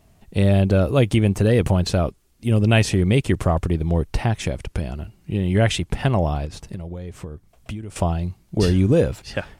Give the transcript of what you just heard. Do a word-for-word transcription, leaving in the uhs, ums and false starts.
And uh, like even today it points out, you know, the nicer you make your property, the more tax you have to pay on it. You know, you're actually penalized in a way for beautifying where you live. Yeah.